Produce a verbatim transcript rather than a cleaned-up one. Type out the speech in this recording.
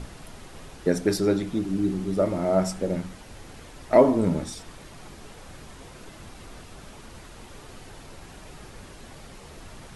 que as pessoas adquiriram de usar máscara. Algumas.